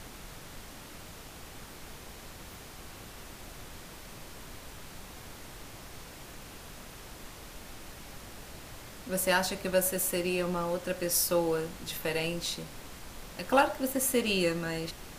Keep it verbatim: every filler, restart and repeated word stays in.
Você acha que você seria uma outra pessoa diferente? É claro que você seria, mas